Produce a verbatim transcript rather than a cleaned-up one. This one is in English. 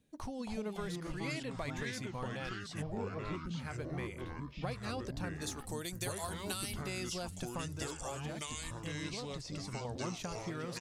Cool universe created by Tracy Barnett, have it made. Right now, at the time of this recording, there are nine days left to fund this project, and we'd love to see some more one-shot heroes